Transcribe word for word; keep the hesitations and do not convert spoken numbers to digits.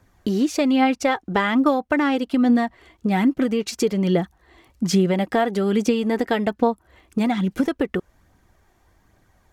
ഈ ശനിയാഴ്ച bank open ആയിരിക്കുമെന്ന് ഞാൻ പ്രതീക്ഷിച്ചിരുന്നില്ല. ജീവനക്കാർ ജോലി ചെയ്യുന്നത് കണ്ടപ്പോ ഞാൻ അത്ഭുതപ്പെട്ടു.